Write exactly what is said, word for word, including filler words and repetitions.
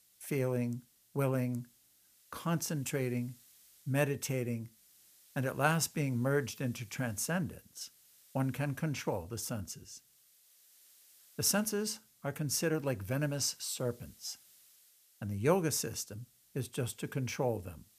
feeling, willing, concentrating, meditating, and at last being merged into transcendence, one can control the senses. The senses are considered like venomous serpents, and the yoga system is just to control them